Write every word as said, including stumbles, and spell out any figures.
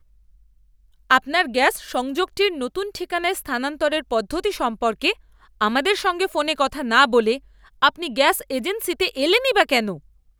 আপনার গ্যাস সংযোগটির নতুন ঠিকানায় স্থানান্তরের পদ্ধতি সম্পর্কে আমাদের সঙ্গে ফোনে কথা না বলে আপনি গ্যাস এজেন্সিতে এলেনই বা কেন?